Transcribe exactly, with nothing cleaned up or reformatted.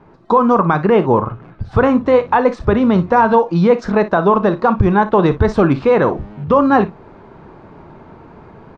Conor McGregor, frente al experimentado y ex retador del campeonato de peso ligero, Donald